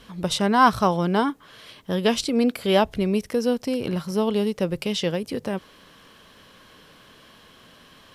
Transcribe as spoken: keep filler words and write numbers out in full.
בשנה האחרונה הרגשתי מין קריאה פנימית כזאת, לחזור להיות איתה בקשר. ראיתי אותה